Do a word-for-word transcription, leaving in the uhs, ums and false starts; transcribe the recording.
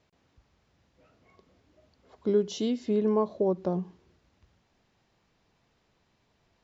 включи фильм охота